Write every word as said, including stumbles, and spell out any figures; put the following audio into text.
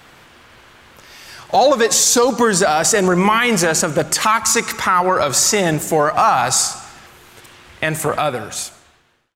All of it sobers us and reminds us of the toxic power of sin for us and for others.